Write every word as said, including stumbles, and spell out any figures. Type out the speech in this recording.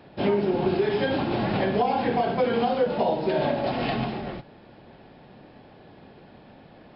Usual position, and watch if I put another pulse in it.